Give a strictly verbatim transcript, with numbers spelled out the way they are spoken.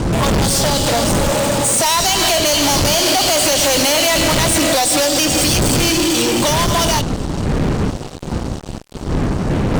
con nosotros. Saben que en el momento que se genere alguna situación difícil, incómoda,